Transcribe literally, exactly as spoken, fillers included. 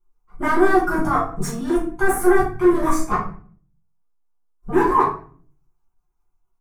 長いことじーっと座ってみました。でも、